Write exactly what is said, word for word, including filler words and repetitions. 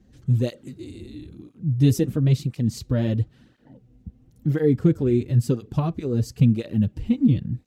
that disinformation can spread very quickly, and so the populace can get an opinion